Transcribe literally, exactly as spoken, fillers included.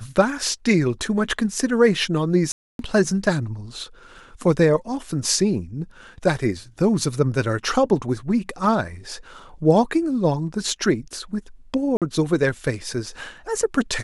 vast deal too much consideration on these unpleasant animals, for they are often seen, that is, those of them that are troubled with weak eyes, walking along the streets with boards over their faces as a protection